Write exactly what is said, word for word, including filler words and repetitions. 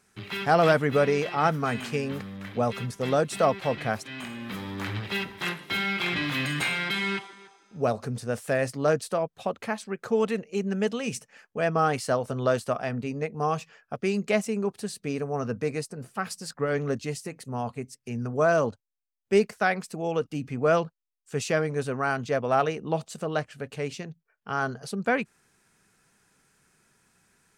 Hello everybody, I'm Mike King. Welcome to the Lodestar podcast. Welcome to the first Lodestar podcast recording in the Middle East, where myself and Lodestar M D Nick Marsh have been getting up to speed on one of the biggest and fastest growing logistics markets in the world. Big thanks to all at D P World for showing us around Jebel Ali, lots of electrification and some very